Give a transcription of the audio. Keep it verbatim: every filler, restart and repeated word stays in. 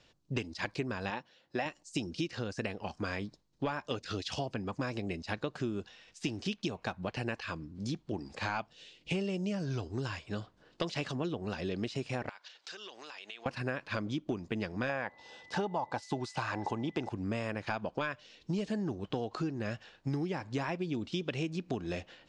เด่นชัดขึ้นมาแล้วและสิ่งที่เธอแสดงออกมาว่าเออเธอชอบมันมากๆอย่างเด่นชัดก็คือสิ่งที่เกี่ยวกับวัฒนธรรมญี่ปุ่นครับเฮเลนเนี่ยหลงไหลเนาะต้องใช้คำว่าหลงไหลเลยไม่ใช่แค่รักเธอหลงไหลในวัฒนธรรมญี่ปุ่นเป็นอย่างมากเธอบอกกับซูซานคนนี้เป็นคุณแม่นะครับบอกว่าเนี่ยถ้าหนูโตขึ้นนะหนูอยากย้ายไปอยู่ที่ประเทศญี่ปุ่นเลย